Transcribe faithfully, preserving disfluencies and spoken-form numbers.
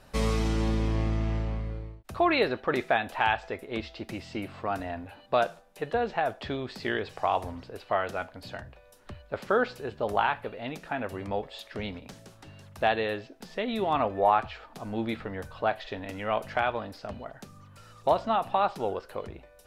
Kodi is a pretty fantastic H T P C front end, but it does have two serious problems as far as I'm concerned. The first is the lack of any kind of remote streaming. That is, say you want to watch a movie from your collection and you're out traveling somewhere. Well, it's not possible with Kodi.